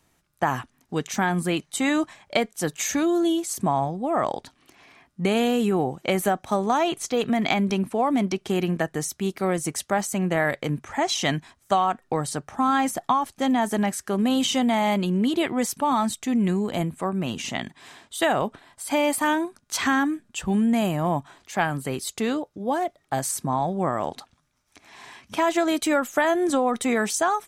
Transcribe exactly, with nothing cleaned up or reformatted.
작다 would translate to it's a truly small world. 네요 is a polite statement ending form indicating that the speaker is expressing their impression, thought, or surprise, often as an exclamation and immediate response to new information. So, 세상 참 좁네요 translates to what a small world. Casually to your friends or to yourself,